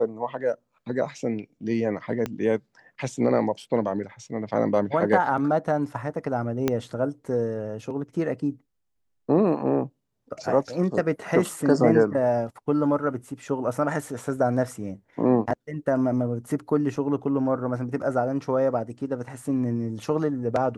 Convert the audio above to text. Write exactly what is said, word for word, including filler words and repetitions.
ان هو حاجه حاجه احسن ليا انا، حاجه اللي هي حاسس ان انا مبسوط وانا بعملها، حاسس ان انا فعلا بعمل وانت حاجه. عامة في حياتك العملية اشتغلت آه، شغل كتير اكيد. امم آه، اشتغلت انت في في بتحس ان كذا انت مجال. في كل مرة بتسيب شغل؟ اصلا أنا بحس الاحساس ده عن نفسي يعني. امم هل انت لما بتسيب كل شغل كل مرة مثلا بتبقى زعلان شوية بعد كده بتحس ان إن الشغل اللي بعده